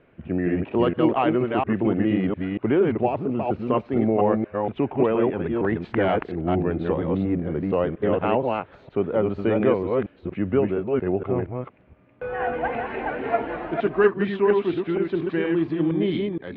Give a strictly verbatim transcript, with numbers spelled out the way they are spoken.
community, collecting items for people in need, but it has blossomed into something more. So Coeli and the great stats and Wolverine saw a need and they saw it in-house. So as the saying goes, if you build it, they will come. It's a great resource for students and families in need.